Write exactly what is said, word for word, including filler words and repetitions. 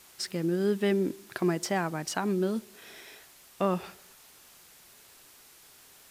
skal jeg møde? Hvem kommer jeg til at arbejde sammen med? Og